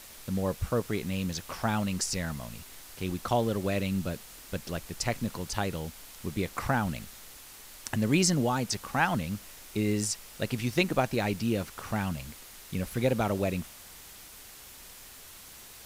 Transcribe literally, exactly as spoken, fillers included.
the more appropriate name is a crowning ceremony. Okay, we call it a wedding, but, but like the technical title would be a crowning. And the reason why it's a crowning is, like, if you think about the idea of crowning, you know, forget about a wedding.